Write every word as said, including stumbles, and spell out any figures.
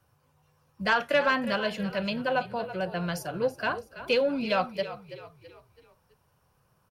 D'altra banda, l'Ajuntament de la Pobla de Massaluca té un lloc de